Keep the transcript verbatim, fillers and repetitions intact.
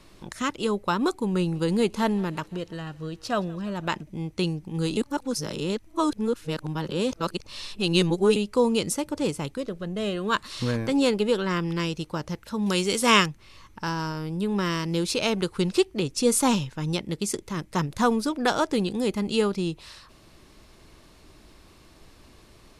khát yêu quá mức của mình với người thân, mà đặc biệt là với chồng hay là bạn tình, người yêu các cô giấy ngữ việc mà lễ có cái nghiệm một quý cô nghiện sách có thể giải quyết được vấn đề, đúng không ạ? Vâng. Tất nhiên cái việc làm này thì quả thật không mấy dễ dàng. À, nhưng mà nếu chị em được khuyến khích để chia sẻ và nhận được cái sự cảm thông giúp đỡ từ những người thân yêu thì